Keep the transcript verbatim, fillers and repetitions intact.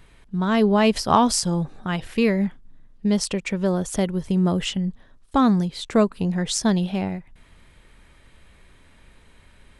My wife's also, I fear, Mister Travilla said with emotion, fondly stroking her sunny hair.